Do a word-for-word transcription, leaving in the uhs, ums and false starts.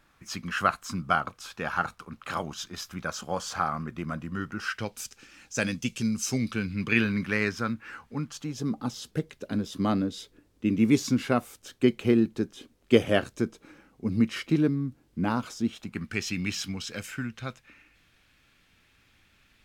witzigen schwarzen Bart, der hart und kraus ist wie das Rosshaar, mit dem man die Möbel stopft, seinen dicken, funkelnden Brillengläsern und diesem Aspekt eines Mannes, den die Wissenschaft gekältet, gehärtet und mit stillem, nachsichtigem Pessimismus erfüllt hat,